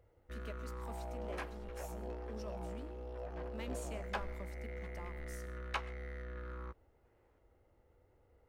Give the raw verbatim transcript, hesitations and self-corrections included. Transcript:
puis qu'elle puisse profiter de la vie aussi aujourd'hui, même si elle veut en profiter plus tard aussi.